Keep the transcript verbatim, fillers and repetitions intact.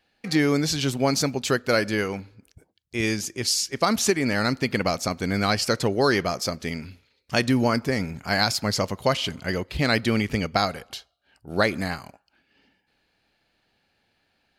do, and this is just one simple trick that I do, is if if I'm sitting there and I'm thinking about something and I start to worry about something, I do one thing. I ask myself a question. I go, can I do anything about it right now?